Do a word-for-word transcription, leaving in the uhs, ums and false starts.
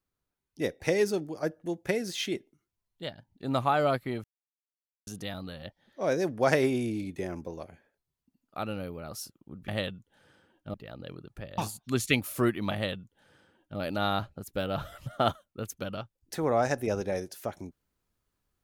Yeah, pairs of I, well, pairs of shit. Yeah, in the hierarchy of are down there. Oh, they're way down below. I don't know what else would be ahead. I'm down there with a pear. Oh. Just listing fruit in my head. I'm like, nah, that's better. Nah, that's better. To what I had the other day that's fucking